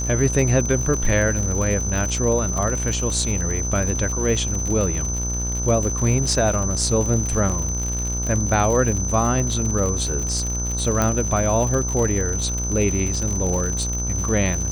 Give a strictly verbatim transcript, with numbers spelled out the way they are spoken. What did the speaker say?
Everything had been prepared in the way of natural and artificial scenery by the decoration of William, while the Queen sat on a sylvan throne, embowered in vines and roses, surrounded by all her courtiers, ladies, and lords, in grand